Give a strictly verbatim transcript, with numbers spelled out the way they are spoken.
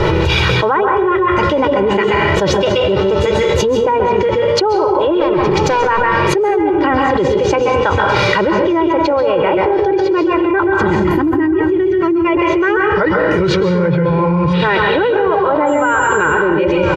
お相手は竹中美沙。そして熱血賃貸塾超 エーアイ 塾長は妻に関するスペシャリスト、株式会社超 エー 代表取締役の曽田正さんです。よろしくお願いいたします。はい、よろしくお願いします。はい、いろいろ話題は今あるんです。